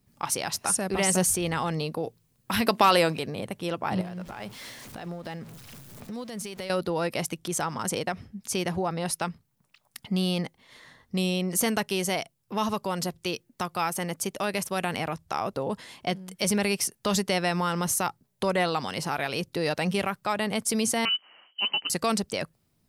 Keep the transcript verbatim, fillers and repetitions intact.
asiasta. Sepä Yleensä se. Siinä on niinku aika paljonkin niitä kilpailijoita mm. tai, tai muuten, muuten siitä joutuu oikeasti kisaamaan siitä, siitä huomiosta. Niin, niin sen takia se vahva konsepti takaa sen, että sit oikeasti voidaan erottautua. Et mm. Esimerkiksi tosi T V-maailmassa todella moni sarja liittyy jotenkin rakkauden etsimiseen. Se konsepti ei ole